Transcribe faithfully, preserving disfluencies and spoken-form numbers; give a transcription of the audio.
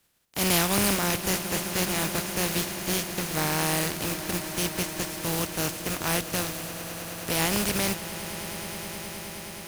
Ernährung im Alter ist deswegen einfach sehr wichtig, weil im Prinzip ist es so, dass im Alter werden die Menschen